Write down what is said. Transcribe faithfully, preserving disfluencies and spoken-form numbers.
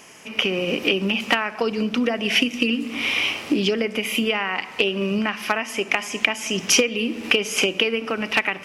Que en esta coyuntura difícil, y yo les decía en una frase casi casi Shelley, que se queden con nuestra cartera